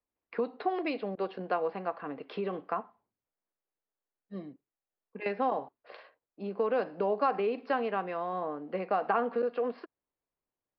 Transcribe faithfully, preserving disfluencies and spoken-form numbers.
교통비 정도 준다고 생각하면 돼. 기름값. 음. 그래서 이거를 너가 내 입장이라면 내가 난 그래서 좀